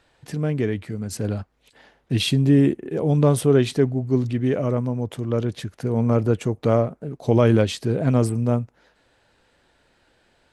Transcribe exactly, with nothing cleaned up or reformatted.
Bitirmen gerekiyor mesela. E şimdi e, ondan sonra işte Google gibi arama motorları çıktı. Onlar da çok daha e, kolaylaştı. En azından